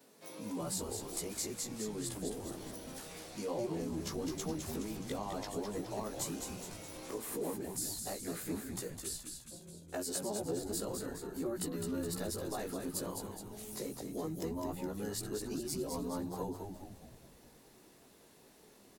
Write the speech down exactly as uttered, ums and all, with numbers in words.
Muscle takes its newest form. The all-new twenty twenty-three Dodge Hornet R T. Performance at your fingertips. As a small business owner, your to-do list has a life of its own. Take one thing off your list with an easy online quote.